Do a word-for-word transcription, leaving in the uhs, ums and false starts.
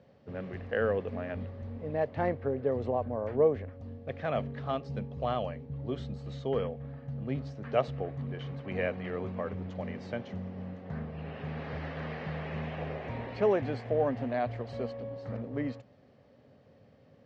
And then we'd harrow the land. In that time period, there was a lot more erosion. That kind of constant plowing loosens the soil and leads to the Dust Bowl conditions we had in the early part of the twentieth century. Tillage is foreign to natural systems, and it leads to